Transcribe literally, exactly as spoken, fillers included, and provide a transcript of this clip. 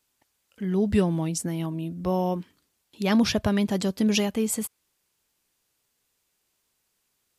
lubią moi znajomi, bo ja muszę pamiętać o tym, że ja tej sesji